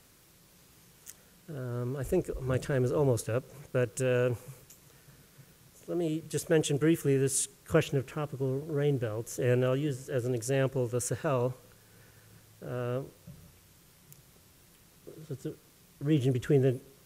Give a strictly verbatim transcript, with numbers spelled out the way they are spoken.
Um, I think my time is almost up, but uh, let me just mention briefly this question of tropical rain belts, and I'll use as an example the Sahel. Uh, it's a region between the